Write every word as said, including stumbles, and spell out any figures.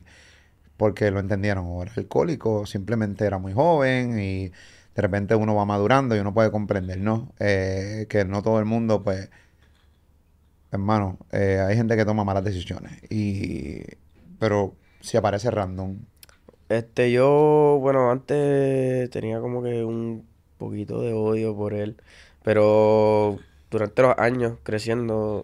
porque lo entendieron, o era alcohólico, o simplemente era muy joven y de repente uno va madurando y uno puede comprender, ¿no? Eh, que no todo el mundo, pues, hermano, eh, hay gente que toma malas decisiones, y pero si aparece random. Este, yo, bueno, antes tenía como que un poquito de odio por él, pero durante los años creciendo,